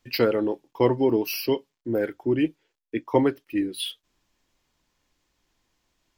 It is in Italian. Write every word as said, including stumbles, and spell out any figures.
c'erano Corvo Rosso, Mercury e Comet Pierce.